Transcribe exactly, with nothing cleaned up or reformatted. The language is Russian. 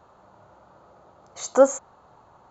что с